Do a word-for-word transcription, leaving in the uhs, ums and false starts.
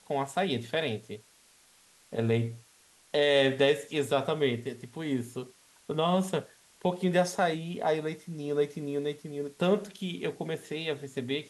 com açaí, é diferente. É leite. É, dez, exatamente, é tipo isso. Nossa, um pouquinho de açaí, aí leite ninho, leite ninho, leite ninho. Tanto que eu comecei a perceber